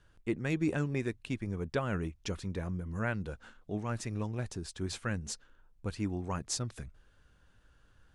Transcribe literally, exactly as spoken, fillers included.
It may be only the keeping of a diary, jotting down memoranda, or writing long letters to his friends, but he will write something.